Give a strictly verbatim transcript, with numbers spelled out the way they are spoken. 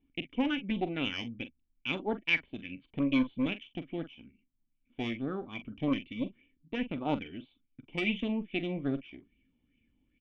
It cannot be denied that outward accidents conduce much to fortune. Favor, opportunity, death of others, occasion fitting virtue.